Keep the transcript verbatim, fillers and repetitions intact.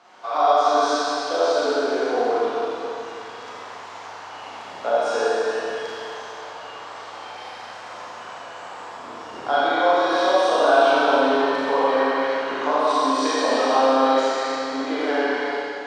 Arms just a little bit forward. That's it. And because it's not so natural for him, for him to constantly sit on the hind legs, we give him